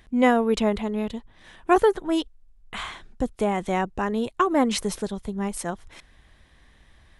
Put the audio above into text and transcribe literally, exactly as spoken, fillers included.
No, returned Henrietta. Rather than we... But there, there, Bunny, I'll manage this little thing myself.